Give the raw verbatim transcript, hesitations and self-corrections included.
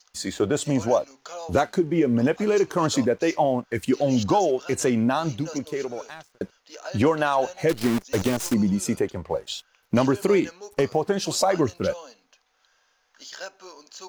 So this means what? That could be a manipulated currency that they own. If you own gold, it's a non-duplicatable asset. You're now hedging against C B D C taking place. Number three, a potential cyber threat.